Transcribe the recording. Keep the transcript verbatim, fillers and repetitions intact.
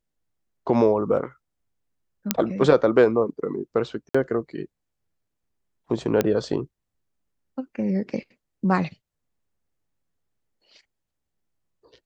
cómo volver. Tal- o Ok, sea, tal vez no, pero mi perspectiva creo que funcionaría así. ok, ok. Vale.